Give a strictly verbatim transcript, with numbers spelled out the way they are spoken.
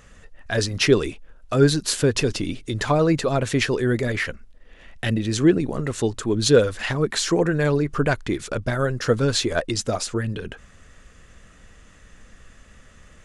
as in Chile, owes its fertility entirely to artificial irrigation, and it is really wonderful to observe how extraordinarily productive a barren traversia is thus rendered.